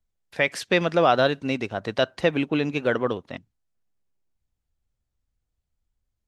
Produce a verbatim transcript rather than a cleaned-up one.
Facts पे मतलब आधारित नहीं दिखाते, तथ्य बिल्कुल इनके गड़बड़ होते हैं।